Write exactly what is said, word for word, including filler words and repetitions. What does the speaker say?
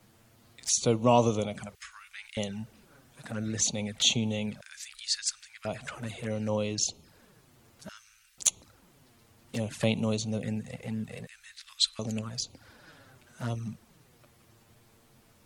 So rather than a kind of probing in, a kind of listening, attuning, I think you said something about trying to hear a noise, um, you know, faint noise in the in in, in amidst lots of other noise. Um,